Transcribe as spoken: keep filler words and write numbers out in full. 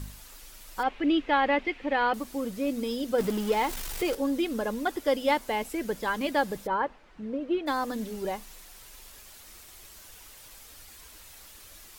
अपनी कारा च खराब पुर्जे नेईं बदलियै ते उं'दी मरम्मत करियै पैसे बचाने दा बचार मिगी नामंजूर ऐ।